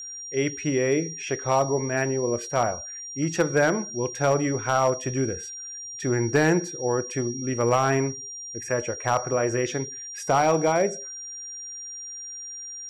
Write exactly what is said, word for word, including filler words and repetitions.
A P A Chicago Manual of Style. Each of them will tell you how to do this. To indent or to leave a line, et cetera. Capitalization. Style guides